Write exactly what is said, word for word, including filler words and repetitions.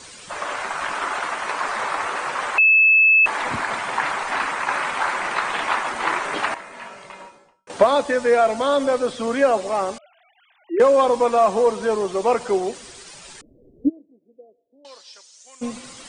پاتې د ارمان د سوري افغان یو ور به لاهور زیر و زبر کوو